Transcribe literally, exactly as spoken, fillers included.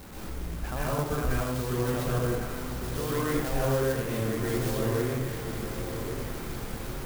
Pound for pound storyteller, storyteller and great story.